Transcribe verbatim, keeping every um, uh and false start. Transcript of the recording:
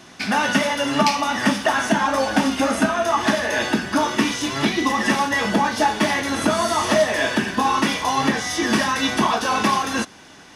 낮에는 너만큼 따사로운 그런 선어해 커피 식기도 전에 원샷 때리는 선어해 밤이 오면 심장이 터져버리는